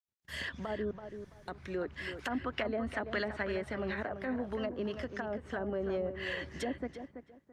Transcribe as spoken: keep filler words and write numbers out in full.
baru upload. Tanpa kalian siapalah saya, saya mengharapkan hubungan ini kekal selamanya. Jasa